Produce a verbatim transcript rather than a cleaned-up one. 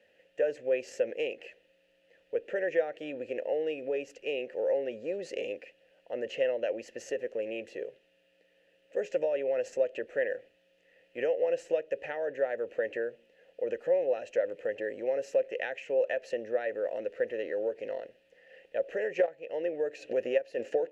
does waste some ink. With Printer Jockey, we can only waste ink or only use ink on the channel that we specifically need to. First of all, you want to select your printer. You don't want to select the Power Driver printer or the Chromoblast driver printer. You want to select the actual Epson driver on the printer that you're working on. Now, Printer Jockey only works with the Epson fourteen